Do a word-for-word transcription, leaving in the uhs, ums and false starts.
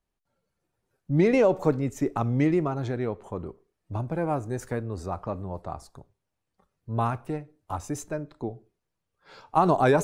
Milí obchodníci a milí manažeri obchodu, mám pre vás dneska jednu základnú otázku. Máte asistentku? Áno, a ja